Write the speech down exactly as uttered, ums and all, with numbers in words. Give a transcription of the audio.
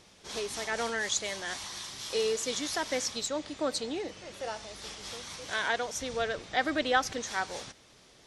Okay, it's like I don't understand that. Et c'est juste la persécution qui continue. C'est la persécution. I don't see what it, everybody else can travel.